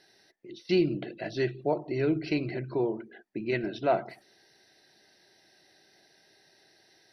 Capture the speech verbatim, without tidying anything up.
It seemed as if what the old king had called beginner's luck